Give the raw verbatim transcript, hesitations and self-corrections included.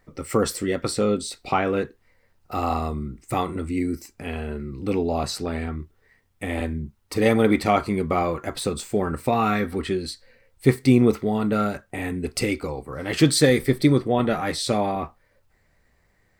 the first three episodes, Pilot, um, Fountain of Youth, and Little Lost Lamb. And today I'm going to be talking about episodes four and five, which is fifteen with Wanda and The Takeover. And I should say fifteen with Wanda I saw